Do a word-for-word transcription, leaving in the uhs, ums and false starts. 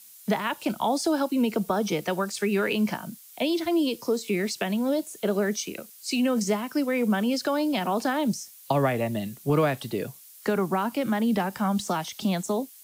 The app can also help you make a budget that works for your income. Anytime you get close to your spending limits, it alerts you, so you know exactly where your money is going at all times. All right, I'm in. What do I have to do? Go to rocketmoney.com slash cancel,